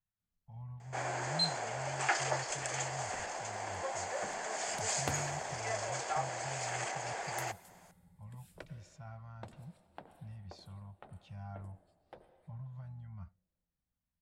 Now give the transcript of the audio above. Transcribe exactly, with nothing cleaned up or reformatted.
olw'okutiisa abantu n'ebisolo ku kyalo. Oluvannyuma